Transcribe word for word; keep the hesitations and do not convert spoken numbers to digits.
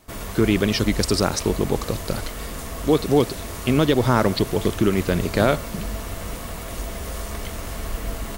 körében is, akik ezt a zászlót lobogtatták. Volt, volt, én nagyjából három csoportot különítenék el.